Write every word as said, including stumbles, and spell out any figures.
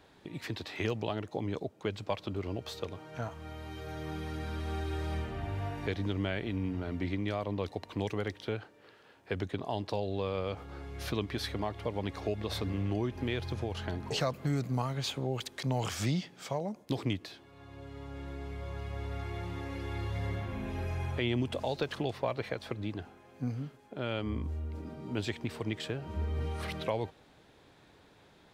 Ik vind het heel belangrijk om je ook kwetsbaar te durven opstellen. Ja. Ik herinner mij in mijn beginjaren dat ik op Knor werkte, heb ik een aantal uh, filmpjes gemaakt waarvan ik hoop dat ze nooit meer tevoorschijn komen. Gaat nu het magische woord Knorvie vallen? Nog niet. En je moet altijd geloofwaardigheid verdienen. Mm-hmm. um, men zegt niet voor niks, hè. Vertrouwen.